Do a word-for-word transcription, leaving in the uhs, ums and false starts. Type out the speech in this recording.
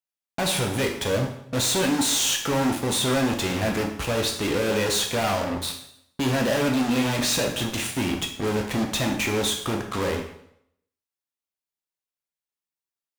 As for Victor, a certain scornful serenity had replaced the earlier scowls. He had evidently accepted defeat with a contemptuous good grace.